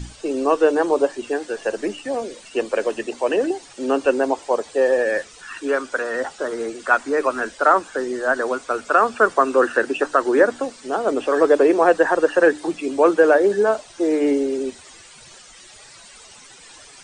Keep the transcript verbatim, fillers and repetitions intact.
Si no tenemos deficiencia de servicio, siempre coche disponible. No entendemos por qué siempre este hincapié con el transfer y darle vuelta al transfer cuando el servicio está cubierto. Nada, nosotros lo que pedimos es dejar de ser el punching ball de la isla y